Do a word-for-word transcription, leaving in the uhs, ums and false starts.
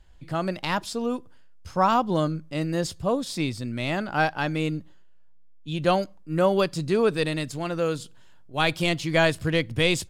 become an absolute problem in this postseason, man. I, I mean, you don't know what to do with it, and it's one of those, why can't you guys predict baseball?